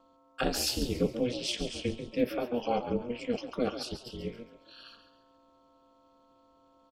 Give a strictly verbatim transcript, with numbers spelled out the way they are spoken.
Ainsi, l'opposition se dit défavorable aux mesures coercitives.